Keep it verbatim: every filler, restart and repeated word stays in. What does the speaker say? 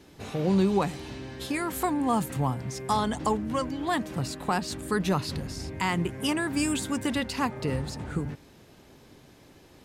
whole new way. Hear from loved ones on a relentless quest for justice and interviews with the detectives who